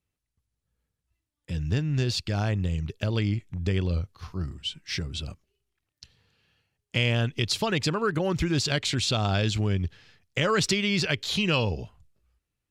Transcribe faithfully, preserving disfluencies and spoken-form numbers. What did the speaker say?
And then this guy named Ellie De La Cruz shows up. And it's funny because I remember going through this exercise when Aristides Aquino